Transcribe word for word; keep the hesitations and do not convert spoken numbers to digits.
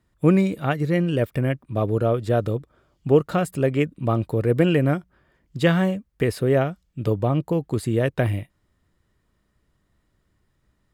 ᱩᱱᱤ ᱟᱡᱨᱮᱱ ᱞᱮᱯᱷᱴᱮᱱᱮᱱᱴ ᱵᱟᱵᱩᱨᱟᱣ ᱡᱟᱫᱚᱵ ᱵᱚᱨᱠᱷᱟᱥᱛᱚ ᱞᱟᱹᱜᱤᱫ ᱵᱟᱝ ᱠᱚ ᱨᱮᱵᱮᱱ ᱞᱮᱱᱟ, ᱡᱟᱦᱟᱭ ᱯᱮᱥᱳᱭᱟ ᱫᱚ ᱵᱟᱝ ᱠᱚ ᱠᱩᱥᱤᱭᱟᱭ ᱛᱟᱦᱮ ᱾